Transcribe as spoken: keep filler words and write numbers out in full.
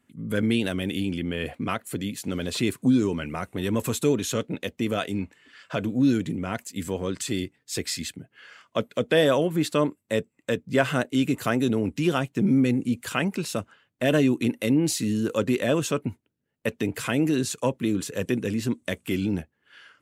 hvad mener man egentlig med magt? Fordi når man er chef, udøver man magt. Men jeg må forstå det sådan, at det var en, har du udøvet din magt i forhold til sexisme? Og, og der er jeg overbevist om, at, at jeg har ikke krænket nogen direkte, men i krænkelser er der jo en anden side, og det er jo sådan, at den krænkedes oplevelse er den, der ligesom er gældende.